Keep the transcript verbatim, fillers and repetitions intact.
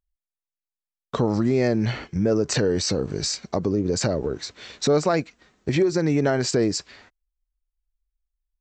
Korean military service. I believe that's how it works. So it's like if you was in the United States